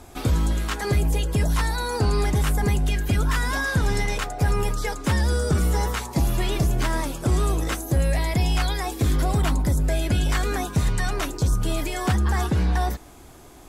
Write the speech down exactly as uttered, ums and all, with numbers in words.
I might take you home with us, I might give you all of it. Come get your clothes up, the sweetest pie. Ooh, that's the ride of your life. Hold on, cause baby, I might, I might just give you a bite of